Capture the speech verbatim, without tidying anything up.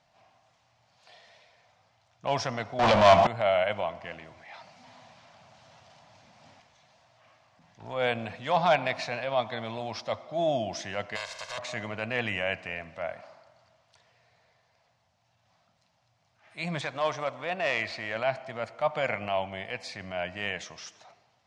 Nousemme kuulemaan pyhää evankeliumia. Luen Johanneksen evankeliumin luvusta kuusi jakeesta kaksikymmentäneljä eteenpäin. Ihmiset nousivat veneisiin ja lähtivät Kapernaumiin etsimään Jeesusta.